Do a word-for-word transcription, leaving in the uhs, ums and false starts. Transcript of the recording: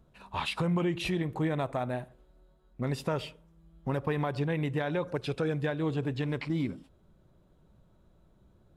Acho que më rikëshirim ku janë ata ne. Më në qëtash, unë e po imaginoj një dialog, po që to janë dialogjet e Gjennet Live.